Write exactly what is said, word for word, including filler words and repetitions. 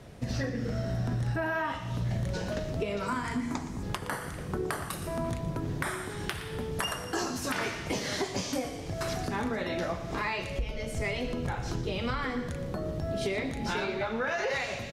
Game on. Oh, sorry. I'm ready, girl. All right, Candace, ready? Gotcha. Game on. You sure? You sure I'm, I'm ready.